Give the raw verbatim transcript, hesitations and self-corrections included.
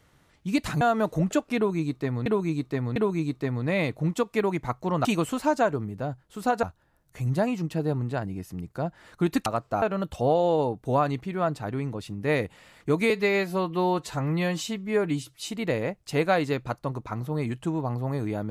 이게 당연하면 공적 기록이기 때문에 기록이기 때문에 기록이기 때문에 공적 기록이 밖으로 나 이거 수사 자료입니다. 수사 자 굉장히 중차대한 문제 아니겠습니까? 그리고 특히 나갔다 자료는 더 보완이 필요한 자료인 것인데 여기에 대해서도 작년 십이월 이십칠일에 제가 이제 봤던 그 방송의 유튜브 방송에 의하면